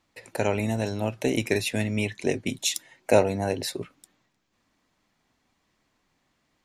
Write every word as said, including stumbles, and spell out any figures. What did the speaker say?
Carolina del Norte y creció en Myrtle Beach, Carolina del Sur.